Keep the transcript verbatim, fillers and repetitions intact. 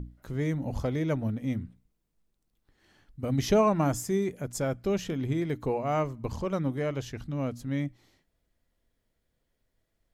עוקבים או חלילה מונעים. במישור המעשי, הצעתו של היא לקוראיו בכל הנוגע לשכנוע עצמי